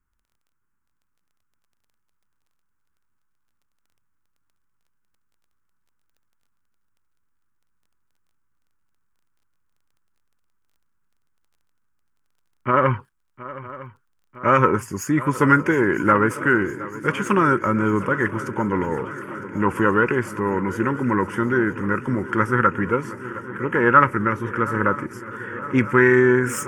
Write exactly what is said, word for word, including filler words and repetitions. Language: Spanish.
Ah, ah, ah, esto sí, justamente la vez que, de hecho es una anécdota que justo cuando lo, lo fui a ver, esto, nos dieron como la opción de tener como clases gratuitas, creo que eran las primeras dos clases gratis, y pues